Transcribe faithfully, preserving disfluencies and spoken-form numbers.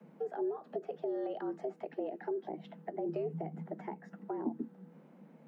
are not particularly artistically accomplished, but they do fit the text well.